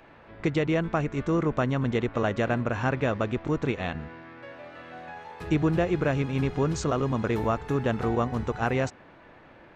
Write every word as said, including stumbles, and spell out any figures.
Kejadian pahit itu rupanya menjadi pelajaran berharga bagi Putri Anne. Ibunda Ibrahim ini pun selalu memberi waktu dan ruang untuk Arya